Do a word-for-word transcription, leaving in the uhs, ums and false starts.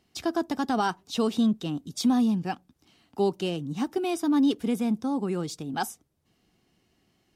近かった方は商品券いちまんえんぶん、合計にひゃくめいさまにプレゼントをご用意しています。